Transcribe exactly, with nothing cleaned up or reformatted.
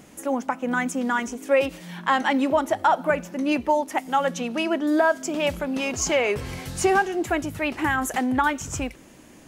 launched back in nineteen ninety-three, um, and you want to upgrade to the new ball technology, we would love to hear from you too. two hundred and twenty-three pounds and ninety-two